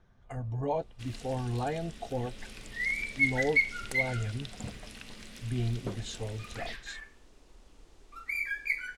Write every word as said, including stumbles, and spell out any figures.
are brought before Lion Court, Lord Lion being the sole judge.